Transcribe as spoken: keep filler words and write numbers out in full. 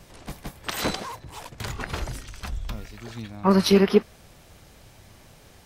Alta, tira aqui.